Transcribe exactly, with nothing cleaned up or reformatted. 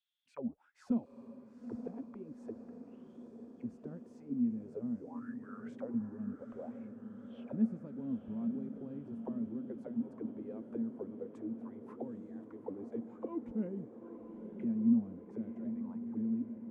So, so, with that being said, you start seeing it as, all right, we're starting to run the play. And this is like one of those Broadway plays, as far as we're concerned, that's going to be up there for another two, three, four years before they say, okay. Yeah, you know I'm exaggerating, like, really?